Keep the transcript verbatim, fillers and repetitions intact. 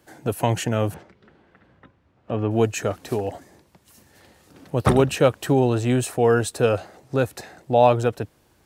the function of, of the woodchuck tool. What the woodchuck tool is used for is to lift logs up to